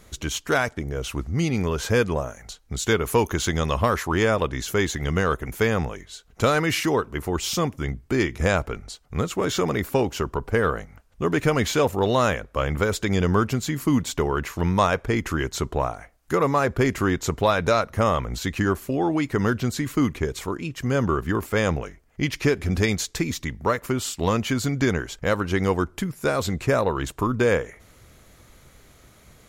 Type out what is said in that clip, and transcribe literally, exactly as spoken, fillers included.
is distracting us with meaningless headlines instead of focusing on the harsh realities facing American families. Time is short before something big happens, and that's why so many folks are preparing. They're becoming self-reliant by investing in emergency food storage from My Patriot Supply. Go to my patriot supply dot com and secure four-week emergency food kits for each member of your family. Each kit contains tasty breakfasts, lunches, and dinners, averaging over two thousand calories per day.